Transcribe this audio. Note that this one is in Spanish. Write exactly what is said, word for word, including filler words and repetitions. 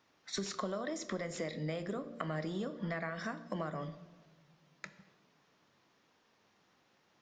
Sus colores pueden ser negro, amarillo, naranja o marrón.